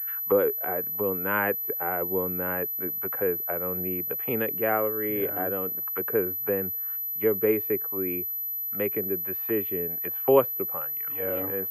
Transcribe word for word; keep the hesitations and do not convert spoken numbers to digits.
But I will not, I will not, because I don't need the peanut gallery. Yeah. I don't, because then you're basically making the decision, it's forced upon you. Yeah. And